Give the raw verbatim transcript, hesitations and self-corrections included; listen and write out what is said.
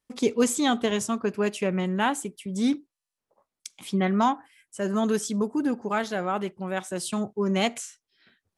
qui est aussi intéressant que toi, tu amènes là, c'est que tu dis, finalement, ça demande aussi beaucoup de courage d'avoir des conversations honnêtes